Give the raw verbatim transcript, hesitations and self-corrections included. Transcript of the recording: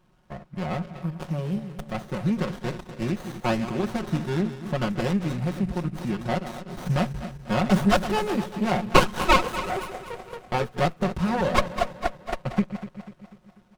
Ja. Okay. Was dahinter steckt, ist ein großer Titel von einer Band, die in Hessen produziert hat. Snap? Ja? Snap kann ich? Ja. I've got the power.